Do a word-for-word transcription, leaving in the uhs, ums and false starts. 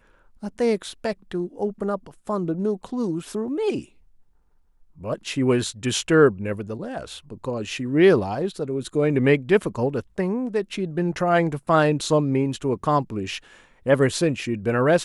that they expect to open up a fund of new clues through me. But she was disturbed nevertheless, because she realized that it was going to make difficult a thing that she'd been trying to find some means to accomplish ever since she'd been arrested.